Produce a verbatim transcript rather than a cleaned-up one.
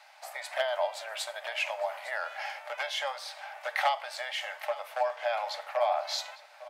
these panels, and there's an additional one here, but this shows the composition for the four panels across.